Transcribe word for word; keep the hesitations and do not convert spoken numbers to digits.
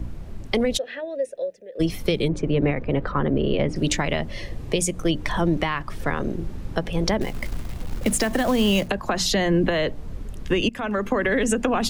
And Rachel, how will this ultimately fit into the American economy as we try to basically come back from a pandemic? It's definitely a question that the econ reporters at the Washington